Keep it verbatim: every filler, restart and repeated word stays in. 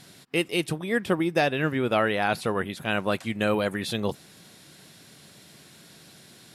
It, it's weird to read that interview with Ari Aster where he's kind of like, you know, every single